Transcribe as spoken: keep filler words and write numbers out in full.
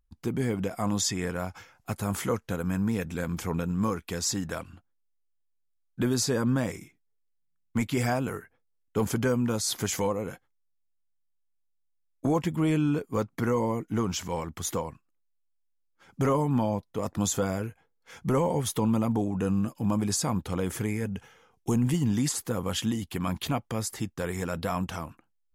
inte behövde annonsera att han flörtade med en medlem från den mörka sidan. Det vill säga mig, Mickey Haller, de fördömdas försvarare. Watergrill var ett bra lunchval på stan. Bra mat och atmosfär, bra avstånd mellan borden om man ville samtala i fred och en vinlista vars like man knappast hittar i hela downtown.